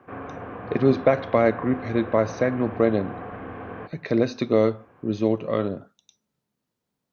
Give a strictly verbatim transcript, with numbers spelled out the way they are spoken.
It was backed by a group headed by Samuel Brennan, a Calistoga resort owner.